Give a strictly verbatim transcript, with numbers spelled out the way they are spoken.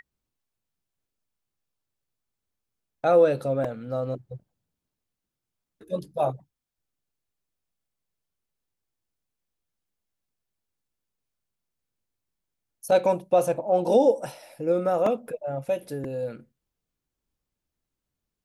Ah ouais, quand même. Non, non, non. Ça compte pas. Ça compte pas. Ça compte- En gros, le Maroc, en fait, euh,